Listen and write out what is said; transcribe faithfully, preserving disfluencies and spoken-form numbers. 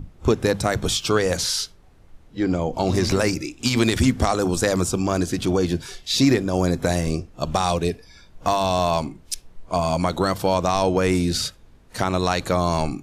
put that type of stress, you know, on his lady. Even if he probably was having some money situations, she didn't know anything about it. Um, uh, my grandfather always kind of like um,